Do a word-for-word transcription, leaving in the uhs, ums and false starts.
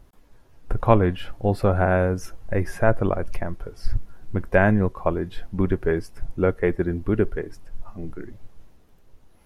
The college also has a satellite campus, McDaniel College Budapest, located in Budapest, Hungary.